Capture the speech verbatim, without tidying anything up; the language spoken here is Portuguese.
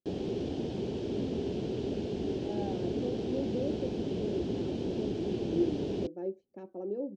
Vai ficar, falar: "Meu